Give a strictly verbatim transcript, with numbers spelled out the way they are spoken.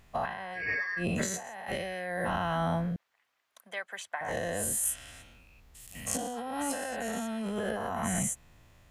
their um their perspectives. So, um,